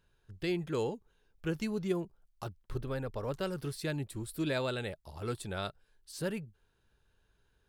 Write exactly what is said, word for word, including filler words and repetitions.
అద్దె ఇంట్లో ప్రతి ఉదయం అద్భుతమైన పర్వతాల దృశ్యాన్ని చూస్తూ లేవాలనే ఆలోచన సరిగ్గా